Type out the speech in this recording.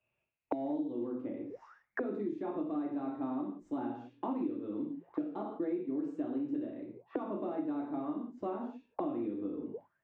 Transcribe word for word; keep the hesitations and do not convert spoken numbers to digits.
all lowercase. Go to shopify.com slash audioboom to upgrade your selling today. Shopify.com slash audioboom.